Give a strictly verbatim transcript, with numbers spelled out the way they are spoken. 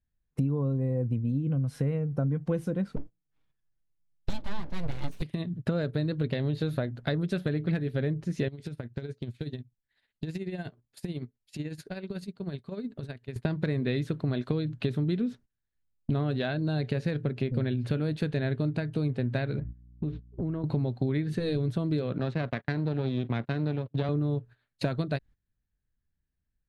Activo de divino, no sé, también puede ser eso. Es que todo depende porque hay muchos fact- hay muchas películas diferentes y hay muchos factores que influyen. Yo sí diría, sí, si es algo así como el COVID, o sea, que es tan prendedizo como el COVID, que es un virus, no, ya nada que hacer, porque con el solo hecho de tener contacto, intentar pues, uno como cubrirse de un zombie o no sé, atacándolo y matándolo, ya uno se va a contagiar.